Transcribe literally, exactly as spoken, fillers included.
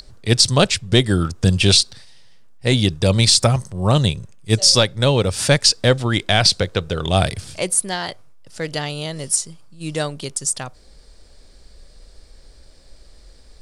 It's much bigger than just, hey, you dummy, stop running. It's so, like, no, it affects every aspect of their life. It's not for Diane. It's you don't get to stop